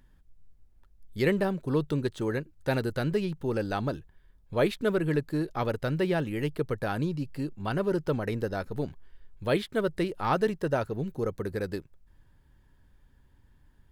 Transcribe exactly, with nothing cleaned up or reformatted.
இரண்டாம் குலோத்துங்கச் சோழன் தனது தந்தையைப் போலல்லாமல், வைஷ்ணவர்களுக்கு அவர் தந்தையால் இழைக்கப்பட்ட அநீதிக்கு மனவருத்தம் அடைந்ததாகவும், வைஷ்ணவத்தை ஆதரித்ததாகவும் கூறப்படுகிறது.